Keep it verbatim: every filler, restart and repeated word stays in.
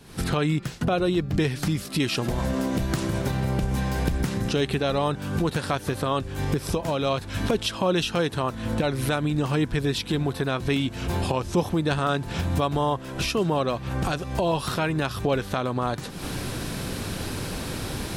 تایی برای بهزیستی شما، جایی که در آن متخصصان به سوالات و چالش‌هایتان در زمینه‌های پزشکی متنوعی پاسخ می‌دهند و ما شما را از آخرین اخبار سلامت